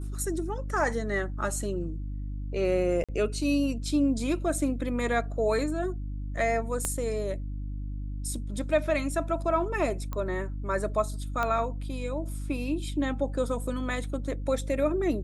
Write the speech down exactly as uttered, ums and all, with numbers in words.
força de vontade, né? Assim, é, eu te, te indico, assim, primeira coisa é você, de preferência, procurar um médico, né? Mas eu posso te falar o que eu fiz, né? Porque eu só fui no médico te- posteriormente.